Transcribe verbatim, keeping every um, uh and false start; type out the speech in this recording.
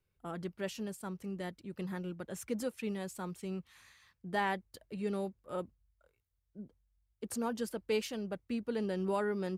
Uh, depression is something that you can handle, but a schizophrenia is something that, you know, uh, it's not just the patient, but people in the environment